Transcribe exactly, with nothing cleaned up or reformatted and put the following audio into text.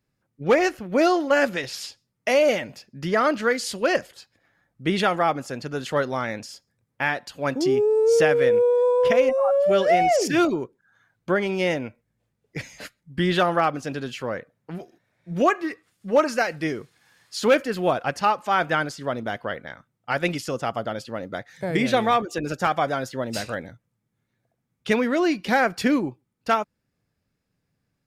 with Will Levis and DeAndre Swift. Bijan Robinson to the Detroit Lions at twenty-seven. Ooh, chaos will hey. ensue, bringing in Bijan Robinson to Detroit. What what does that do? Swift is what? A top five dynasty running back right now. I think he's still a top five dynasty running back. Oh, Bijan yeah, yeah. Robinson is a top five dynasty running back right now. Can we really have two top